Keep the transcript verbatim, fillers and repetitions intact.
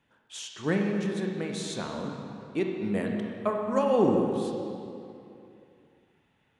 Strange as it may sound, it meant a rose.